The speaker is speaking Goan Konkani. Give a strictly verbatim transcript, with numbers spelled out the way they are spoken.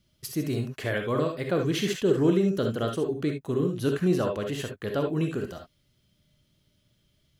स्थितींत खेळगडो एका विशिश्ट रोलिंग तंत्राचो उपेग करून जखमी जावपाची शक्यताय उणी करता.